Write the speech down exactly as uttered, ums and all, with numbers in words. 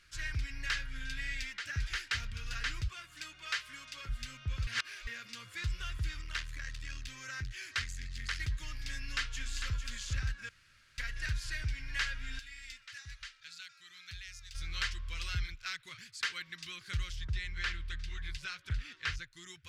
Чем мы навели так, а была любовь, любовь, любовь, любовь. Я вновь и вновь и вновь ходил дурак. Тысячи секунд, минут, часов лишат. Хотя все меня вели так. За куру на лестнице, ночью парламент Аква. Сегодня был хороший день, верю, так будет завтра. Я закурю.